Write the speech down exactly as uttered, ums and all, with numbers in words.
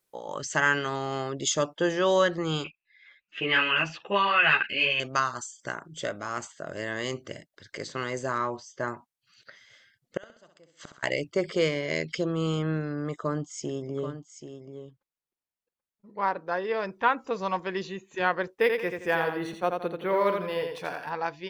o saranno diciotto giorni, finiamo la scuola e basta, cioè basta veramente perché sono esausta. Però non so che fare, te che, che mi, mi consigli? Consigli? Guarda, io intanto sono felicissima per te che siano diciotto giorni, cioè alla fine